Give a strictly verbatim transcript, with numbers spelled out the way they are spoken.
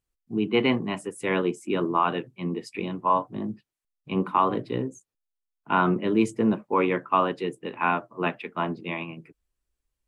we didn't necessarily see a lot of industry involvement in colleges, um, at least in the four-year colleges that have electrical engineering and